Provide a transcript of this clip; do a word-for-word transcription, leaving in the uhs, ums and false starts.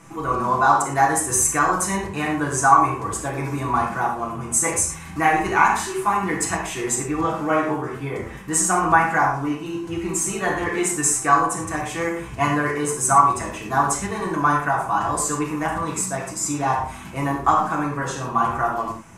people don't know about, and that is the skeleton and the zombie horse that are going to be in Minecraft one point six. Now, you can actually find their textures if you look right over here. This is on the Minecraft wiki. You can see that there is the skeleton texture and there is the zombie texture. Now, it's hidden in the Minecraft files, so we can definitely expect to see that in an upcoming version of Minecraft one.